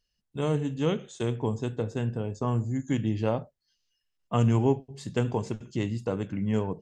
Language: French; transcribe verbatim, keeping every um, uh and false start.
Non, je dirais que c'est un concept assez intéressant vu que déjà, en Europe, c'est un concept qui existe avec l'Union européenne.